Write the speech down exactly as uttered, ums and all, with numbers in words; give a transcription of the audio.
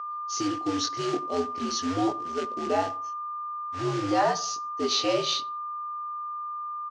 circumscriu el crismó decorat d'un llaç teixeix